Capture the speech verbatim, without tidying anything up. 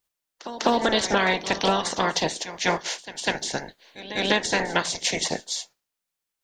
Coleman is married to glass artist Geoff Simpson, who lives in Massachusetts.